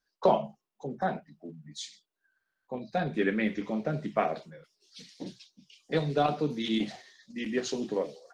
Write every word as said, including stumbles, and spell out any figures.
con, con tanti pubblici, con tanti elementi, con tanti partner. È un dato di, di, di assoluto valore.